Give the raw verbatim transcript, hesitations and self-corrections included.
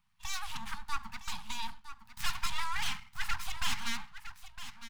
มองเห็นทำตัวปกติดีขับไปเลยไม่ต้องคิดแบบนั้นไม่ต้องคิดแบบนั้น